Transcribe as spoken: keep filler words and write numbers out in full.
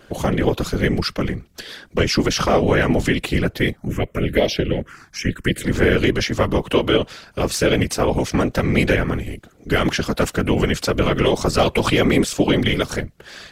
מוכן לראות אחרים מושפלים. ביישוב אשחר הוא היה מוביל קהילתי, ובפלגה שלו, שהקפיץ לבארי בשבעה באוקטובר, רב סרן יצהר הופמן תמיד היה מנהיג. גם כשחטף כדור ונפצע ברגלו, חזר תוך ימים ספורים להילחם.